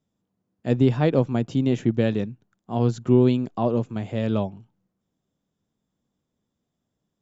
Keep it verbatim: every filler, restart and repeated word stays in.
At the height of my teenage rebellion, I was growing out of my hair long.